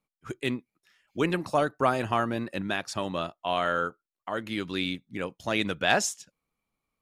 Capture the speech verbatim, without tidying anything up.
in Wyndham Clark, Brian Harman, and Max Homa are arguably, you know, playing the best.